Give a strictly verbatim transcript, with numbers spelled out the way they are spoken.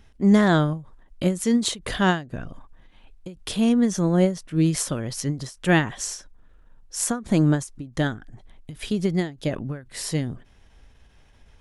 Now, as in Chicago, it came as a last resource in distress. Something must be done if he did not get work soon.